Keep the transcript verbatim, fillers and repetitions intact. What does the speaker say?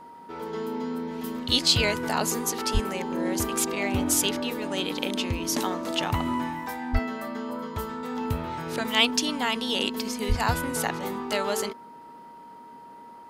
Each year, thousands of teen laborers experience safety-related injuries on the job. From nineteen ninety-eight to two thousand seven, there was an